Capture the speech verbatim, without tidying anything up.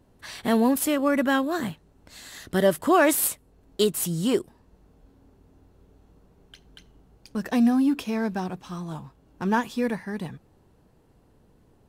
and won't say a word about why. But of course, it's you. Look, I know you care about Apollo. I'm not here to hurt him.